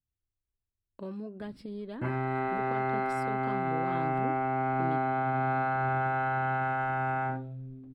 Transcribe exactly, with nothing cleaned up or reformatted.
Omugga Kiyira gukwata ekisooka mu buwanvu